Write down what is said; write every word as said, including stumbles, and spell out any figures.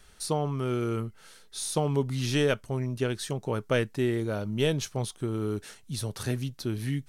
sans me, sans m'obliger à prendre une direction qui n'aurait pas été la mienne. Je pense qu'ils ont très vite vu